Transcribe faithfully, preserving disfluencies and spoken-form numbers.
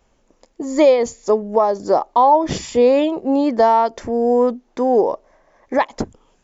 This was all she needed to do. Right.